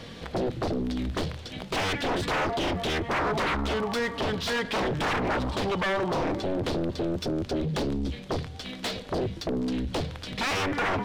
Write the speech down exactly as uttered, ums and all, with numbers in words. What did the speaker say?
Talking wicked chicken, think about it.